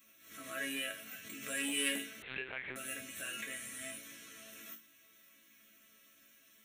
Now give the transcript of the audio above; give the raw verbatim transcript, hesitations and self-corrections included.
हमारे ये भाई ये वगैरह निकाल रहे हैं।